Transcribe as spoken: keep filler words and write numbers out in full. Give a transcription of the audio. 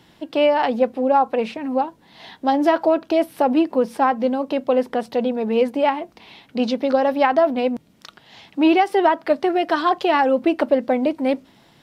कि यह पूरा ऑपरेशन हुआ। मंझाकोट के सभी को सात दिनों के पुलिस कस्टडी में भेज दिया है। डीजीपी गौरव यादव ने मीडिया से बात करते हुए कहा कि आरोपी कपिल पंडित ने